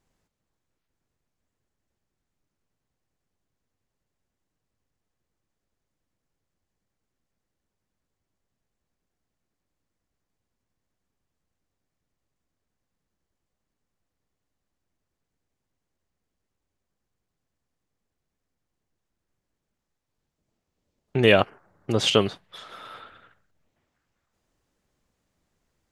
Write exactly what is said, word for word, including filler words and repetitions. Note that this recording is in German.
Ja, das stimmt.